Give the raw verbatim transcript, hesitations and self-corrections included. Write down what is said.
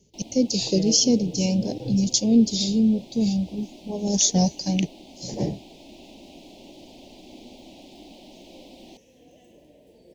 Itegeko rishya rigenga imicungire y'umutungo w'abashakanye